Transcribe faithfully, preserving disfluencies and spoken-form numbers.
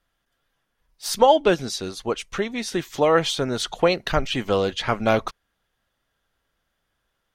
Small businesses which previously flourished in this quaint country village have now closed.